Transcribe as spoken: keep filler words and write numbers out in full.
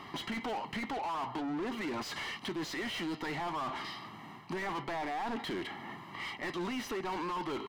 People, people are oblivious to this issue that they have a, they have a bad attitude. At least they don't know that